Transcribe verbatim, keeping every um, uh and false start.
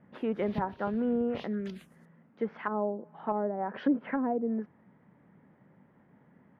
huge impact on me and just how hard I actually tried in